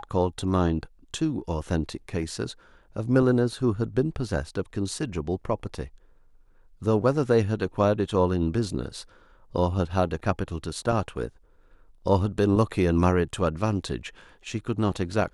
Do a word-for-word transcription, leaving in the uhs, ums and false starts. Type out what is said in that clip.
called to mind two authentic cases of milliners who had been possessed of considerable property, though whether they had acquired it all in business, or had had a capital to start with, or had been lucky and married to advantage, she could not exactly